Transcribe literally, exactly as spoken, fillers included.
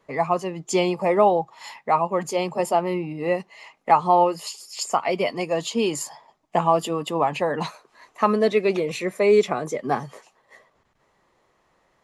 然后再煎一块肉，然后或者煎一块三文鱼，然后撒一点那个 cheese， 然后就就完事儿了。他们的这个饮食非常简单。